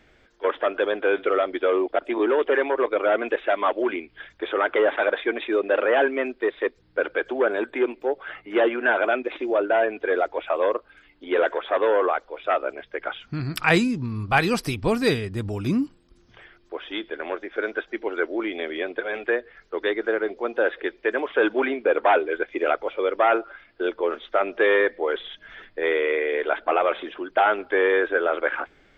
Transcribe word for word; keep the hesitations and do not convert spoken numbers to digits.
constantemente dentro del ámbito educativo. Y luego tenemos lo que realmente se llama bullying, que son aquellas agresiones y donde realmente se perpetúa en el tiempo y hay una gran desigualdad entre el acosador y el acosado o la acosada en este caso. ¿Hay varios tipos de, de bullying? Pues sí, tenemos diferentes tipos de bullying, evidentemente. Lo que hay que tener en cuenta es que tenemos el bullying verbal, es decir, el acoso verbal, el constante, pues, eh, las palabras insultantes, las vejaciones